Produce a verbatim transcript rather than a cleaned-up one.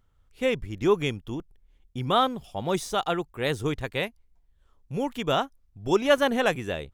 সেই ভিডিঅ' গে'মটোত ইমান সমস্যা আৰু ক্ৰেশ্ব হৈ থাকে। মোৰ কিবা বলিয়া যেনহে লাগি যায়।